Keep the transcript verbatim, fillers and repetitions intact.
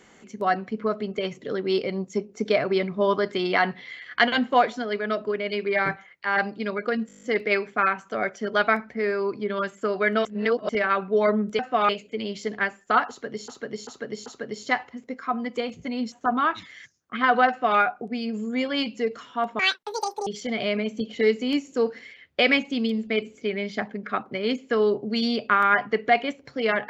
one. People have been desperately waiting to, to get away on holiday, and and unfortunately we're not going anywhere. Um, you know, we're going to Belfast or to Liverpool, you know, so we're not no to a warm destination as such, but the but the but the but the ship has become the destination summer. However, we really do cover destination at M S C Cruises. So M S C means Mediterranean Shipping Company. So we are the biggest player